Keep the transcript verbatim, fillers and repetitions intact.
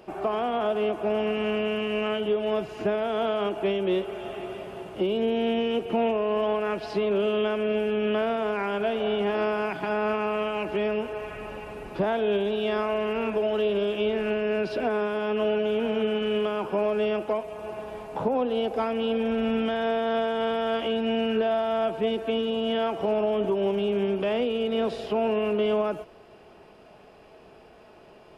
طارق النجم الثاقب إن كل نفس لما عليها حافظ فلينظر الإنسان مما خلق خلق من ماء دافق يخرج من بين الصلب والترائب